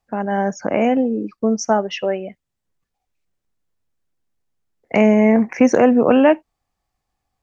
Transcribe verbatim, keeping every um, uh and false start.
على سؤال يكون صعب شوية. آه في سؤال بيقولك